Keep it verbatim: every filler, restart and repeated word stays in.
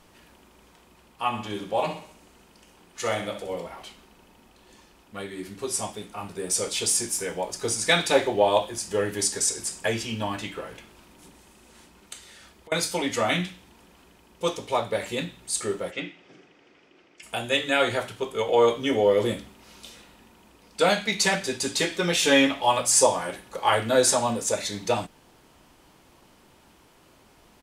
undo the bottom, drain the oil out. Maybe even put something under there so it just sits there, because it's going to take a while. It's very viscous. It's eighty ninety grade. When it's fully drained, put the plug back in, screw it back in, and then now you have to put the oil, new oil in. Don't be tempted to tip the machine on its side. I know someone that's actually done